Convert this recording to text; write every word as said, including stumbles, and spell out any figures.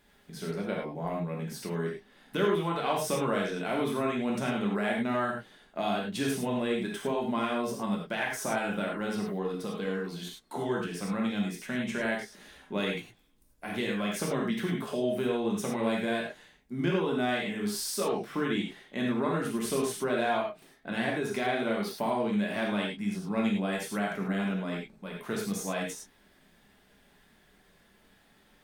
stories. I've got a long running story. There was one, I'll summarize it. I was running one time in the Ragnar, uh, just one leg to twelve miles on the backside of that reservoir that's up there. It was just gorgeous. I'm running on these train tracks, like, again, like somewhere between Colville and somewhere like that, middle of the night, and it was so pretty. And the runners were so spread out. And I had this guy that I was following that had like these running lights wrapped around him, like like Christmas lights.